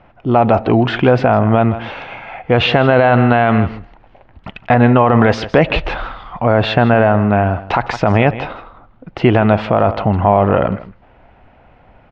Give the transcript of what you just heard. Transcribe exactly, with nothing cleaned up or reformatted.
laddat ord skulle jag säga, men jag känner en, en enorm respekt och jag känner en tacksamhet till henne för att hon har